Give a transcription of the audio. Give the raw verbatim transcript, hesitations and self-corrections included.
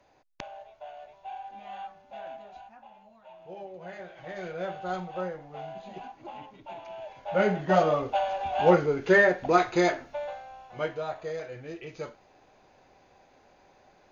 Now, there, there's a couple more. Oh, hand, hand it every time I play with him. David's got a, what is it, a cat, black cat, Magdala cat, and it, it's a